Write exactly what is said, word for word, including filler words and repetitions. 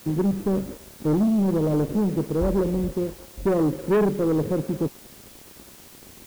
el grito, el himno de la legión, que probablemente sea el cuerpo del ejército